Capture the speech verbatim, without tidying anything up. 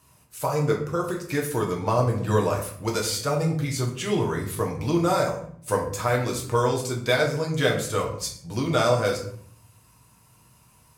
Find the perfect gift for the mom in your life with a stunning piece of jewelry from Blue Nile. From timeless pearls to dazzling gemstones, Blue Nile has